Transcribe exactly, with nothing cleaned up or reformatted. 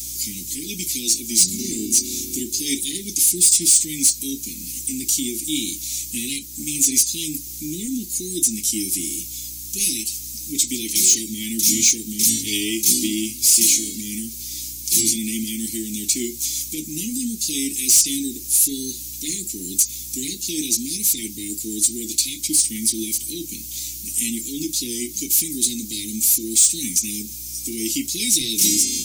kind of partly because of these chords that are played all with the first two strings open in the key of E. Now that means that he's playing normal chords in the key of E, but, which would be like F sharp minor, G sharp minor, A, B, C sharp minor, there's an A minor here and there too, but none of them are played as standard full bar chords. They're all played as modified bar chords where the top two strings are left open, and you only play, put fingers on the bottom four strings. Now, the way he plays all of these